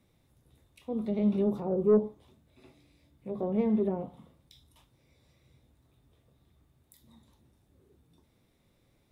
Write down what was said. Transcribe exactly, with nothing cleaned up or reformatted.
คนก็แห้งหิวข้าวอยู่หิวข้าวแห้งพี่น้อง